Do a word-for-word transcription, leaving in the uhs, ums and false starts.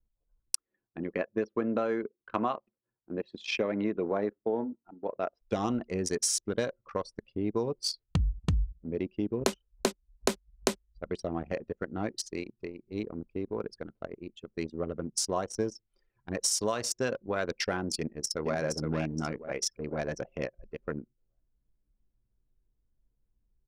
And you'll get this window come up, and this is showing you the waveform. And what that's done is it's split it across the keyboards, MIDI keyboard. So every time I hit a different note, C, D, E on the keyboard, it's going to play each of these relevant slices. And it's sliced it where the transient is, so where yeah, there's a main note, basically, where there's a hit, a different